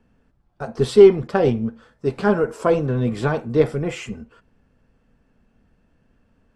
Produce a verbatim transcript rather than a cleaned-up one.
At the same time, they cannot find an exact definition